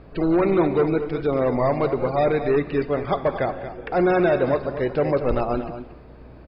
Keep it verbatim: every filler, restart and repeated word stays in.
tun wannan gwamnati ta janar Muhammadu Buhari da yake son haɓaka ƙanana da matsakaitan masana'antu